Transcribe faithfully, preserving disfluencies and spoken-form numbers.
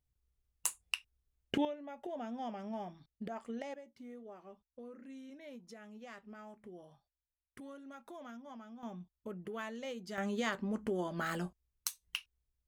Twol ma kome angom angom dok lebe tye woko orine i jang yat ma otwo twol ma kome angom angom odwalle i jang yat mutwo malo.